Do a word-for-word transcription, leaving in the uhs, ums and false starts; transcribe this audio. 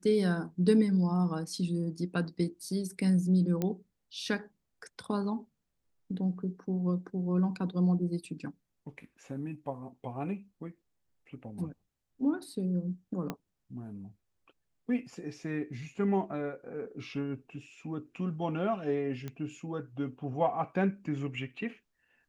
C'était euh, de mémoire, euh, si je ne dis pas de bêtises, quinze mille euros chaque trois ans, donc euh, pour, euh, pour l'encadrement des étudiants. Ok, cinq mille par, par année? Oui, c'est pas mal. Ouais, ouais, c'est... euh, voilà. Ouais, non. Oui, c'est c'est justement, euh, euh, je te souhaite tout le bonheur et je te souhaite de pouvoir atteindre tes objectifs.